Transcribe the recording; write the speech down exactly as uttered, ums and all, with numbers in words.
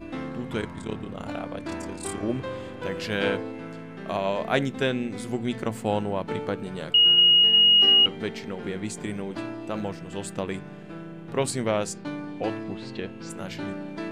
túto epizódu nahrávať cez Zoom, takže uh, ani ten zvuk mikrofónu a prípadne nejak väčšinou viem vystrihnúť, tam možno zostali. Prosím vás, odpusťte, snažili